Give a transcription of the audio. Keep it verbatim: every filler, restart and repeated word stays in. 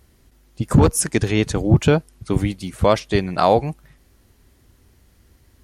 Die kurze gedrehte Rute sowie die vorstehenden Augen